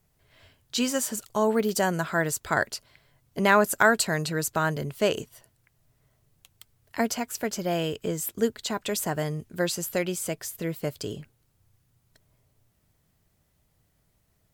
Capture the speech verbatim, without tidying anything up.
Jesus has already done the hardest part, and now it's our turn to respond in faith. Our text for today is Luke chapter seven, verses thirty-six through fifty.